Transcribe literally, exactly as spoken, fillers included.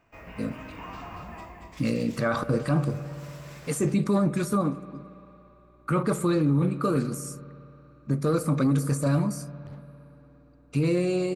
eh, trabajo de campo. Ese tipo incluso creo que fue el único de los de todos los compañeros que estábamos que